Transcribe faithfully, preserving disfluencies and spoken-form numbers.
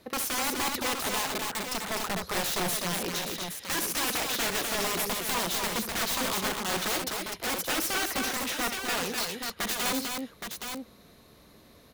Besides my talk about the practical preparation stage, this stage actually represents the finish, the completion of the project, and it's also a conceptual point which then, which then